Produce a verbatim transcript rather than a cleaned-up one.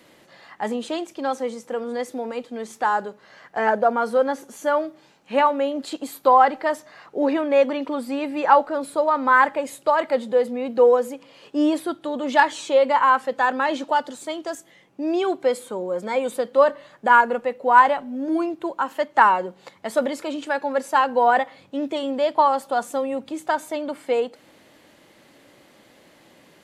As enchentes que nós registramos nesse momento no estado uh, do Amazonas são realmente históricas. O Rio Negro, inclusive, alcançou a marca histórica de dois mil e doze e isso tudo já chega a afetar mais de quatrocentas mil pessoas, né? E o setor da agropecuária muito afetado. É sobre isso que a gente vai conversar agora, entender qual a situação e o que está sendo feito.